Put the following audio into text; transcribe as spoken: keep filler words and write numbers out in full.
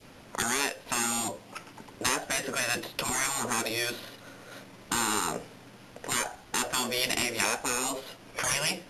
Alright, so that's basically the tutorial on how to use uh, F L V and A V I files freely.